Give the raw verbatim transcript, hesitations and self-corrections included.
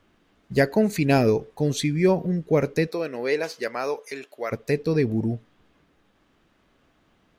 Ya confinado, concibió un cuarteto de novelas llamado "El cuarteto de Burú".